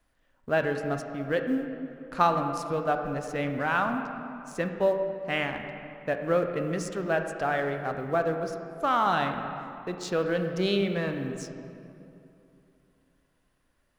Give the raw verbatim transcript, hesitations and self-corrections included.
Letters must be written, columns filled up in the same round, simple hand that wrote in Mister Lett's diary how the weather was fine, the children demons.